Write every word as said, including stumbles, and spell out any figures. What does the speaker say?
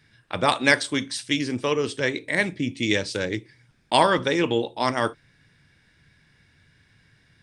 about next week's Fees and Photos Day and P T S A are available on our